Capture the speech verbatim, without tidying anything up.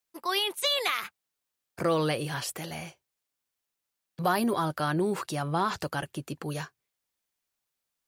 kuin sinä, Rolle ihastelee. Vainu alkaa nuuhkia vaahtokarkkitipuja.